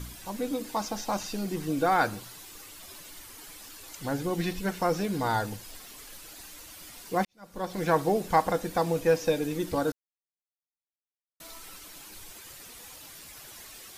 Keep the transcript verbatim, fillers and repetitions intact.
Talvez eu faça assassino divindade. Mas meu objetivo é fazer mago. Eu acho que na próxima eu já vou upar para tentar manter a série de vitórias.